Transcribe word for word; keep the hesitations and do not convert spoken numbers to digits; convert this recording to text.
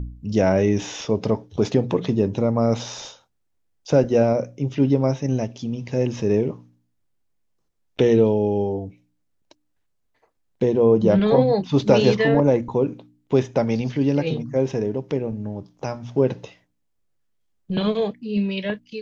ya es otra cuestión porque ya entra más, o sea, ya influye más en la química del cerebro, pero, pero ya con No, sustancias como mira, el alcohol, pues también influye en la sí. química del cerebro, pero no tan fuerte. No, y mira que